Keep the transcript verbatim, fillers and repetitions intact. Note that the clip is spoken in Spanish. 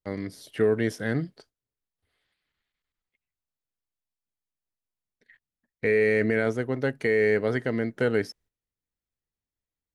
Journey's End. Eh, mira, haz de cuenta que básicamente la